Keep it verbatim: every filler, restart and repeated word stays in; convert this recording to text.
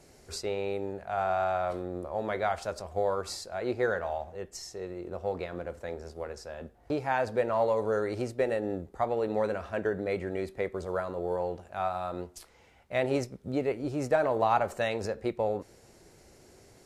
Seeing, um, oh my gosh, that's a horse. Uh, you hear it all. It's it, the whole gamut of things is what is said. He has been all over. He's been in probably more than a hundred major newspapers around the world, um, and he's he's done a lot of things that people